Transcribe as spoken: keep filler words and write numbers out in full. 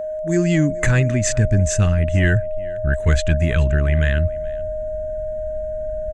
"Will you kindly step inside here?" requested the elderly man.